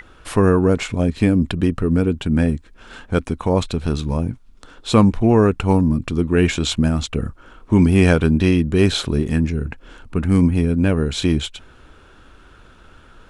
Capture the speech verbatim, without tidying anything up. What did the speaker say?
for a wretch like him to be permitted to make, at the cost of his life, some poor atonement to the gracious Master, whom he had indeed basely injured, but whom he had never ceased